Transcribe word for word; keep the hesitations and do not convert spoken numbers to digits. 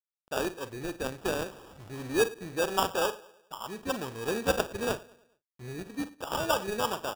अभिनेत्यांचं Julius Caesar नाटक सामकें मनोरंजक आशिल्लें. न्हीद बी चाळ लागली ना म्हाका.